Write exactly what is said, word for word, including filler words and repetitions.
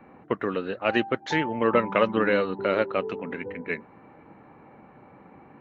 பட்டுள்ளது. அதை பற்றி உங்களுடன் கலந்துரையாடுவதற்காக காத்துக் கொண்டிருக்கின்றேன்.